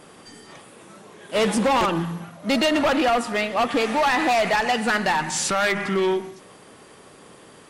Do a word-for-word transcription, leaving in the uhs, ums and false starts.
It's gone. Did anybody else ring? Okay, go ahead, Alexander. Cyclo